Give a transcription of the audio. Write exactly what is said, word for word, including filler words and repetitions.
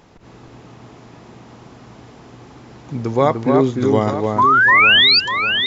два плюс два